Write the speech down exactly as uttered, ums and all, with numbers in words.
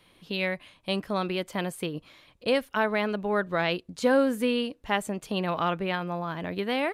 here in Columbia, Tennessee. If I ran the board right, Josie Passantino ought to be on the line. Are you there?